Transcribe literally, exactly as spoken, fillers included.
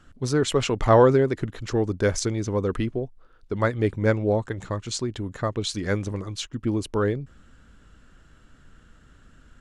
Was there a special power there that could control the destinies of other people, that might make men walk unconsciously to accomplish the ends of an unscrupulous brain?